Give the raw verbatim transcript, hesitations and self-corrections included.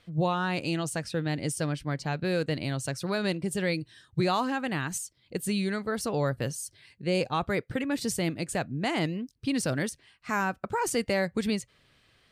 why anal sex for men is so much more taboo than anal sex for women, considering we all have an ass. It's a universal orifice. They operate pretty much the same, except men, penis owners, have a prostate there, which means